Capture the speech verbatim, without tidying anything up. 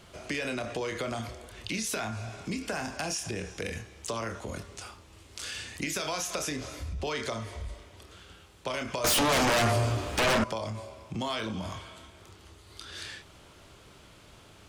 pienenä poikana, isä, mitä S D P tarkoittaa? Isä vastasi, poika, parempaa Suomea, parempaa maailmaa.